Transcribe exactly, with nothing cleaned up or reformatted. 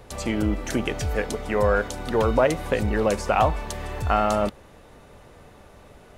to tweak it to fit with your, your life and your lifestyle. Um,